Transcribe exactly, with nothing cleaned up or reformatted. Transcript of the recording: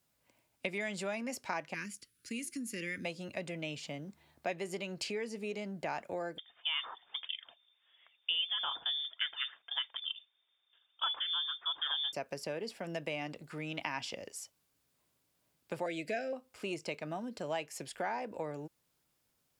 If you're enjoying this podcast, please consider making a donation by visiting tears of eden dot org. This episode is from the band Green Ashes. Before you go, please take a moment to like, subscribe, or